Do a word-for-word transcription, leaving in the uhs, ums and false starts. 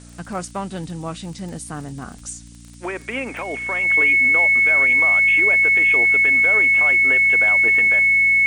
Our correspondent in Washington is Simon Marks. We're being told, frankly, not very much. U S officials have been very tight-lipped about this investigation.